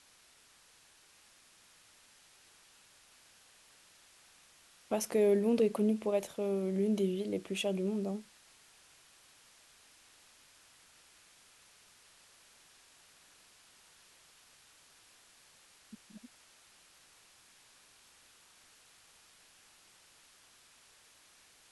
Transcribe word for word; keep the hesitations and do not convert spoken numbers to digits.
Parce que Londres est connue pour être euh, l'une des villes les plus chères du monde, hein.